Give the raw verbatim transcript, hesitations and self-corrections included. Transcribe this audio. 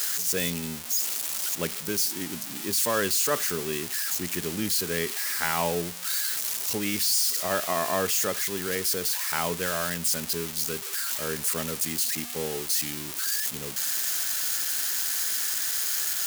things like this. As far as structurally, we could elucidate how police are, are, are structurally racist, how there are incentives that are in front of these people to, you know,